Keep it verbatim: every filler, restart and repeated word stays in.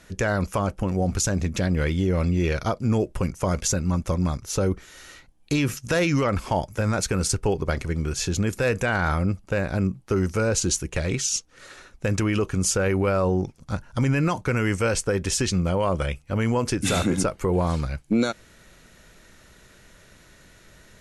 down five point one percent in January, year on year, up zero point five percent month on month. So if they run hot, then that's going to support the Bank of England decision. If they're down, they're, and the reverse is the case, then do we look and say, well, I mean, they're not going to reverse their decision, though, are they? I mean, once it's up, it's up for a while now. No.